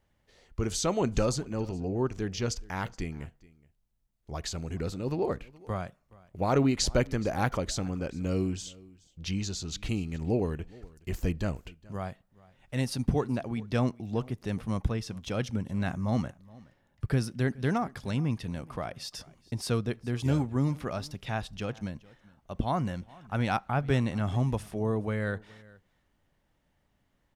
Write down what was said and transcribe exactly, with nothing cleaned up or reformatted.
But if someone doesn't know the Lord, they're just acting like someone who doesn't know the Lord. Right. Why do we expect them to act like someone that knows Jesus as King and Lord if they don't? Right. And it's important that we don't look at them from a place of judgment in that moment, because they're they're not claiming to know Christ. And so there, there's no room for us to cast judgment upon them. I mean, I, I've been in a home before where